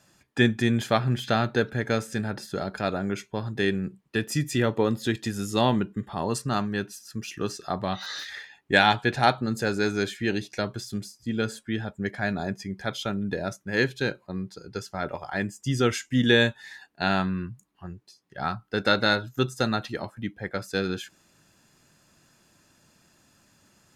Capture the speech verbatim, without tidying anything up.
Den, den schwachen Start der Packers, den hattest du ja gerade angesprochen, den, der zieht sich auch bei uns durch die Saison mit ein paar Ausnahmen jetzt zum Schluss, aber ja, wir taten uns ja sehr, sehr schwierig. Ich glaube, bis zum Steelers-Spiel hatten wir keinen einzigen Touchdown in der ersten Hälfte und das war halt auch eins dieser Spiele ähm, und ja, da, da, da wird es dann natürlich auch für die Packers sehr, sehr schwierig.